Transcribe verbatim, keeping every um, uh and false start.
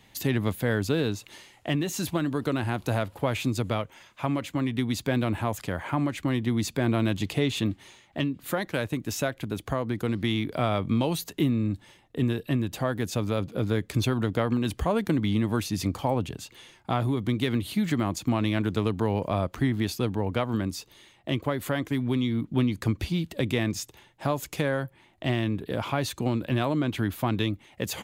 state of affairs is. And this is when we're going to have to have questions about how much money do we spend on healthcare? How much money do we spend on education? And frankly, I think the sector that's probably going to be uh, most in in the in the targets of the of the Conservative government is probably going to be universities and colleges, uh, who have been given huge amounts of money under the Liberal uh, previous Liberal governments. And quite frankly, when you when you compete against healthcare and uh, high school and, and elementary funding, it's